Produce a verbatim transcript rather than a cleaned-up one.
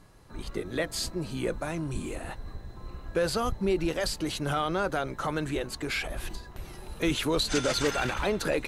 Ich den letzten hier bei mir. Besorg mir die restlichen Hörner, dann kommen wir ins Geschäft. Ich wusste, das wird eine einträgliche